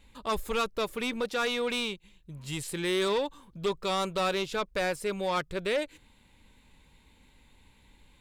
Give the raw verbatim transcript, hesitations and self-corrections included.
अफरा-तफरी मचाई ओड़ी जिसलै ओह् दुकानदारें शा पैसे मुआठदे